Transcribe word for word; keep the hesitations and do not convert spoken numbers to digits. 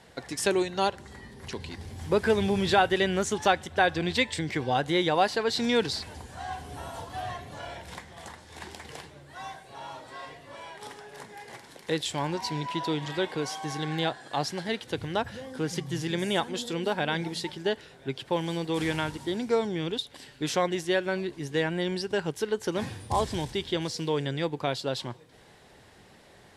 Taktiksel oyunlar çok iyiydi. Bakalım bu mücadelenin nasıl taktikler dönecek çünkü vadiye yavaş yavaş iniyoruz. Evet, şu anda Team Liquid oyuncuları klasik dizilimini, aslında her iki takım da klasik dizilimini yapmış durumda. Herhangi bir şekilde rakip ormana doğru yöneldiklerini görmüyoruz. Ve şu anda izleyenler, izleyenlerimize de hatırlatalım. altı nokta iki yamasında oynanıyor bu karşılaşma.